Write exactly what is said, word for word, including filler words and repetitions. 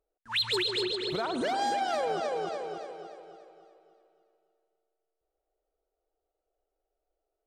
Brasil!